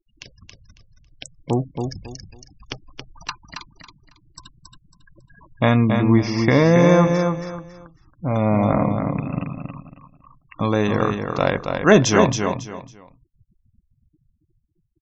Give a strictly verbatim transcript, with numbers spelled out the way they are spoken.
And we have um, layer type region.